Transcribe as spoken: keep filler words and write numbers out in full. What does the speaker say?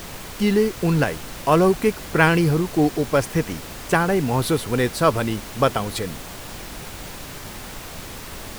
तीले उनलाई अलौकिक प्राणीहरूको उपस्थिति चाँडै महसुस हुनेछ भनी बताउँछिन्।